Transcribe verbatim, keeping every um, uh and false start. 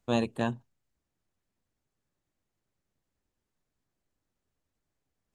America.